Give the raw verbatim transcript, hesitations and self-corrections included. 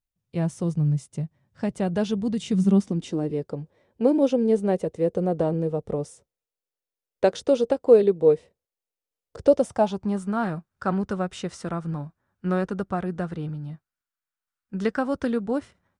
и осознанности, хотя даже будучи взрослым человеком, мы можем не знать ответа на данный вопрос. Так что же такое любовь? Кто-то скажет «не знаю», кому-то вообще все равно, но это до поры до времени. Для кого-то любовь